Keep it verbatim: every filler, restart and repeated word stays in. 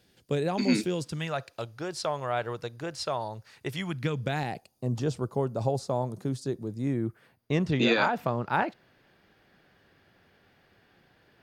But it almost feels to me like a good songwriter with a good song, if you would go back and just record the whole song acoustic with you into your yeah. iPhone, I